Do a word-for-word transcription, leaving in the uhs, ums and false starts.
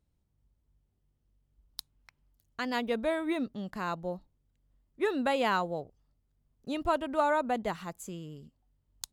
Anadwober wim nkaabɔ. Wim bɛyɛ awɔw. Nyimpa dodow ara bɛda hatee.